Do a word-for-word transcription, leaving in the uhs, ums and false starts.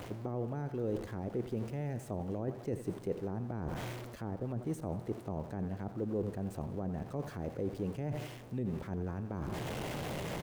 เบามากเลยขายไปเพียงแค่สองร้อยเจ็ดสิบเจ็ดล้านบาทขายเป็นวันที่สองติดต่อกันนะครับรวมๆกันสองวันน่ะก็ขายไปเพียงแค่ หนึ่งพันล้านบาท